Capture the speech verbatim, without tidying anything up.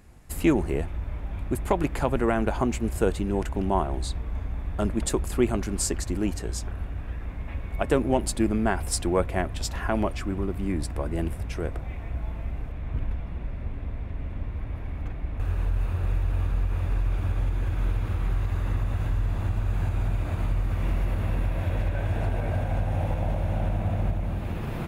Fuel here. We've probably covered around one hundred thirty nautical miles, and we took three hundred sixty litres. I don't want to do the maths to work out just how much we will have used by the end of the trip.